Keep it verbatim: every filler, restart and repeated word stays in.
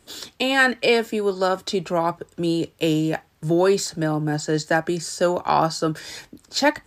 And if you would love to drop me a voicemail message, that'd be so awesome. Check